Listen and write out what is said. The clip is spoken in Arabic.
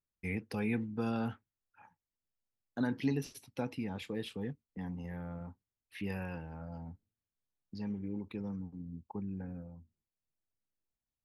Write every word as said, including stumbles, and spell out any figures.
إيه طيب، آه، انا البلاي ليست بتاعتي عشوائيه شويه يعني، آه، فيها زي ما بيقولوا كده من كل